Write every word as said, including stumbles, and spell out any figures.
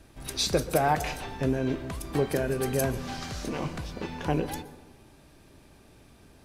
step back and then look at it again, you know, so kind of